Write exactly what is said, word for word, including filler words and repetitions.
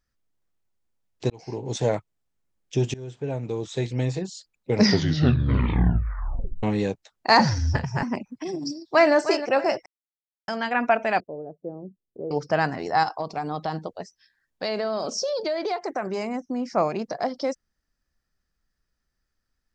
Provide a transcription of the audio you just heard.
te lo juro. O sea, yo llevo esperando seis meses. Bueno, pues sí, seis meses. Navidad. Bueno, sí, creo que a una gran parte de la población le gusta la Navidad, otra no tanto, pues. Pero sí, yo diría que también es mi favorita. Es que